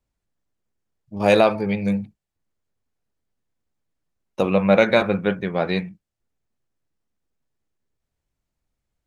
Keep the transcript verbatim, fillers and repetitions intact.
وهيلعب بمين؟ طب لما رجع فالفيردي وبعدين.